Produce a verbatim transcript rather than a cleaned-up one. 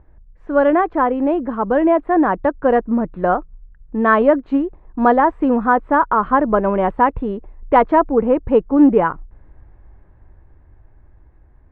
स्वर्णाचारीने घाबरण्याचं नाटक करत म्हटलं, नायकजी, मला सिंहाचा आहार बनवण्यासाठी त्याच्यापुढे फेकून द्या.